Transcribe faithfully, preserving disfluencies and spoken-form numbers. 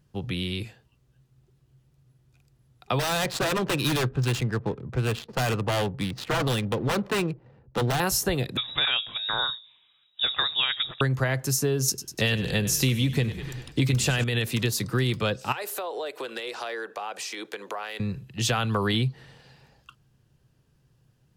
will be. Well, actually, I don't think either position group, will, position side of the ball will be struggling. But one thing, the last thing, spring practices, and and Steve, you can you can chime in if you disagree. But I felt like when they hired Bob Shoop and Brian Jean-Marie,